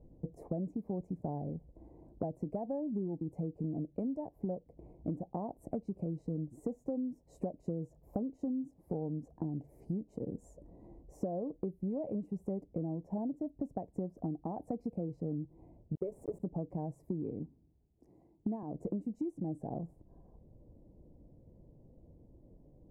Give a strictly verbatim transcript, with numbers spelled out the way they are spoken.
twenty forty-five, where together we will be taking an in-depth look into arts education systems, structures, functions, forms, and futures. So, if you are interested in alternative perspectives on arts education, this is the podcast for you. Now, to introduce myself,